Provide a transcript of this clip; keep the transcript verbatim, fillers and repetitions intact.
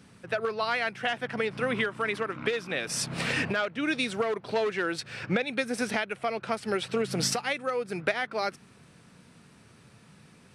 that rely on traffic coming through here for any sort of business. Now, due to these road closures, many businesses had to funnel customers through some side roads and back lots.